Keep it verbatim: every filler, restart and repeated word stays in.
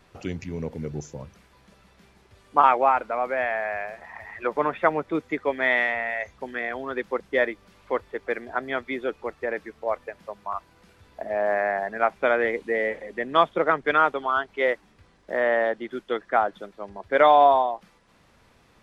in più uno come Buffon? Ma guarda, vabbè, lo conosciamo tutti come, come uno dei portieri, forse per, a mio avviso il portiere più forte, insomma, eh, nella storia de, de, del nostro campionato, ma anche eh, di tutto il calcio, insomma. Però